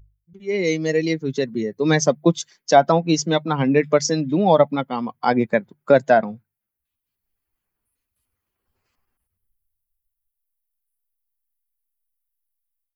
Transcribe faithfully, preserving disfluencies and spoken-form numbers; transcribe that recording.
भी है, यही मेरे लिए फ्यूचर भी है, तो मैं सब कुछ चाहता हूँ कि इसमें अपना हंड्रेड परसेंट दूं और अपना काम आगे कर करता रहूं।